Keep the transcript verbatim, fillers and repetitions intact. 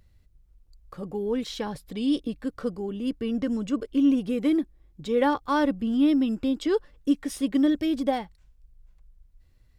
खगोलशास्त्री इक खगोली पिंड मूजब हिल्ली गेदे न जेह्ड़ा हर बीहें मिंटें च इक सिग्नल भेजदा ऐ।